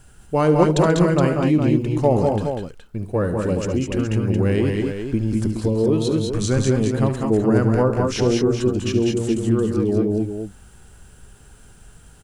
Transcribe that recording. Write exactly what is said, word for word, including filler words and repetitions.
Why, what time of night do you mean to call it? Inquired Fledgeby, turning away beneath the clothes and presenting a comfortable rampart of shoulder to the chilled figure of the old